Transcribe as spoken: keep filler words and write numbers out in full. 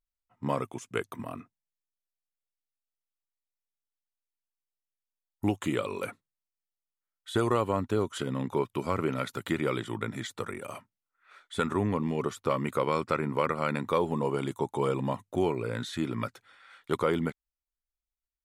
Markus Beckmann. Lukijalle. Seuraavaan teokseen on koottu harvinaista kirjallisuuden historiaa. Sen rungon muodostaa Mika Valtarin varhainen kauhunovellikokoelma Kuolleen silmät, joka ilmestyi